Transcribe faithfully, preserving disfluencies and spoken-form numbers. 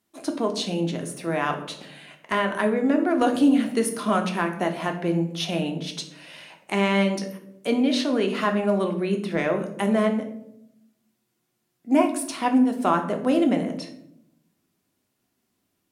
multiple changes throughout. And I remember looking at this contract that had been changed and initially having a little read through, and then next having the thought that, wait a minute,